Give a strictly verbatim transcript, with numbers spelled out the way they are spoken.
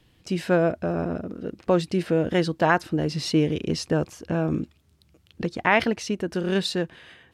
positieve, uh, het positieve resultaat van deze serie is dat, um, dat je eigenlijk ziet dat de Russen